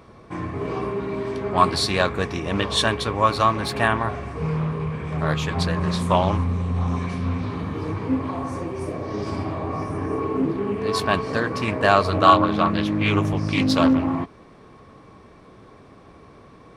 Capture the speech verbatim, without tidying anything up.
Wanted to see how good the image sensor was on this camera, or I should say this phone. They spent thirteen thousand dollars on this beautiful pizza oven.